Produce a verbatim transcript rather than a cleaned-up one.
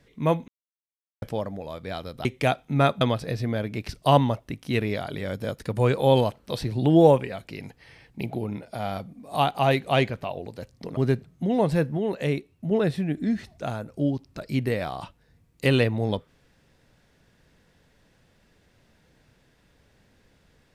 Mä formuloin vielä tätä. Elikkä mä olemassa esimerkiksi ammattikirjailijoita, jotka voi olla tosi luoviakin niin kuin, ää, a- a- aikataulutettuna. Mutta mulla on se, että mulla ei, mulla ei synny yhtään uutta ideaa, ellei mulla